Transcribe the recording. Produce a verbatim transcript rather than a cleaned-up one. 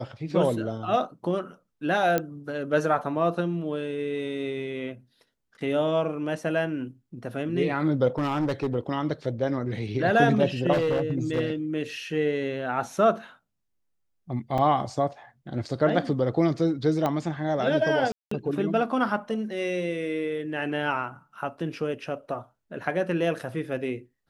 خفيفة بص ولا؟ اه كون لا ب- بزرع طماطم وخيار مثلا، انت ليه يا فاهمني. عم البلكونة عندك ايه؟ البلكونة عندك فدان ولا ايه؟ لا لا كل ده مش هتزرعه في الأرض ازاي؟ م- مش على السطح. أم- اه على السطح، يعني افتكرتك في ايوه. البلكونة بت- بتزرع مثلا حاجة على لا قد طبق لا صغير كل في يوم. البلكونه حاطين إيه، نعناع، حاطين شويه شطه، الحاجات اللي هي الخفيفه دي.